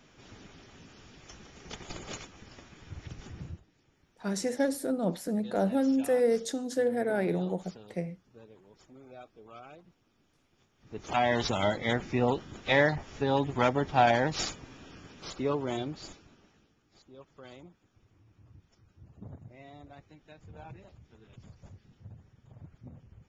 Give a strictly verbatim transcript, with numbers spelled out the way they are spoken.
다시 살 수는 And 없으니까 then it 현재에 stops. 충실해라 이런 거 Wheel so 같아. that it will smooth out the ride. The tires are air-filled, air-filled rubber tires, steel rims, steel frame, and I think that's about it for this.